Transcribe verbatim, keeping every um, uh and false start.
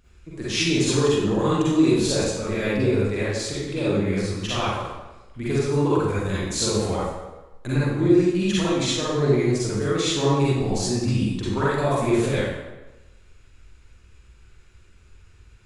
The she and Swordsman were unduly obsessed by the idea that they had to stick together because of the child, because of the look of the thing, and so forth, and that really each might be struggling against a very strong impulse indeed to break off the affair.